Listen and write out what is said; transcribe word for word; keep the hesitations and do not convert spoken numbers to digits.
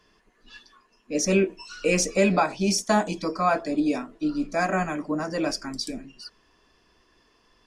Es el, es el bajista y toca batería y guitarra en algunas de las canciones.